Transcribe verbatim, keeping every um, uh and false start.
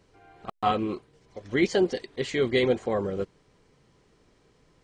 Um, a recent issue of Game Informer that